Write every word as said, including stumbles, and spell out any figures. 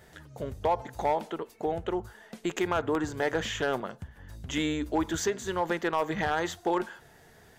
com top control, control e queimadores mega chama, de oitocentos e noventa e nove reais por